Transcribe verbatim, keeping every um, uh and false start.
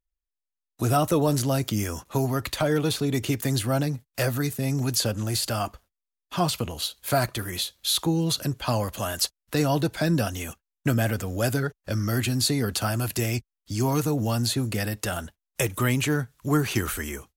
Without the ones like you, who work tirelessly to keep things running, everything would suddenly stop. Hospitals, factories, schools, and power plants, they all depend on you. No matter the weather, emergency, or time of day, you're the ones who get it done. At Grainger, we're here for you